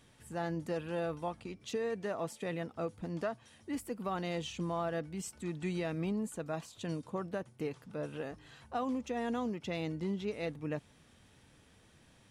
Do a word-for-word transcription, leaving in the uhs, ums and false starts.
زندر واکیچ ده استرالیان اوپن ده لیستگوان شمار بیست و دوی من سباستیان کرد تک بر او نوچایان او نوچاین دنجی اید بوله